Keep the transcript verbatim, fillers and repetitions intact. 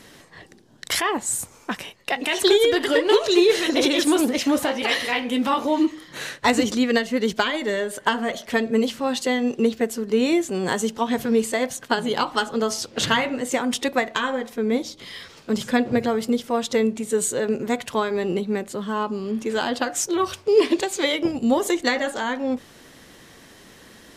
Krass. Okay, ganz kurze Begründung. Ich liebe nicht. Ich, ich, muss, ich muss da direkt reingehen. Warum? Also ich liebe natürlich beides, aber ich könnte mir nicht vorstellen, nicht mehr zu lesen. Also ich brauche ja für mich selbst quasi auch was und das Schreiben ist ja auch ein Stück weit Arbeit für mich. Und ich könnte mir, glaube ich, nicht vorstellen, dieses ähm, Wegträumen nicht mehr zu haben, diese Alltagsfluchten. Deswegen muss ich leider sagen,